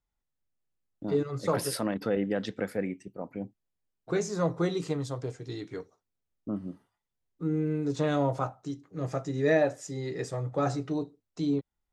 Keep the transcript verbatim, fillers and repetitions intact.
Ah, e non so e questi per... sono i tuoi viaggi preferiti proprio? Questi sono quelli che mi sono piaciuti di più. Mm-hmm. Mm, ce ne ho fatti, ne ho fatti diversi e sono quasi tutti